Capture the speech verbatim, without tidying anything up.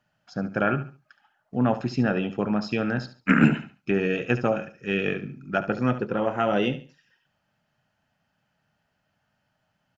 central, una oficina de informaciones, que esta, eh, la persona que trabajaba ahí